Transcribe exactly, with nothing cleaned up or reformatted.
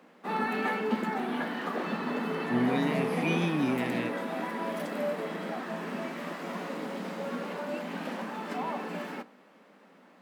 وفي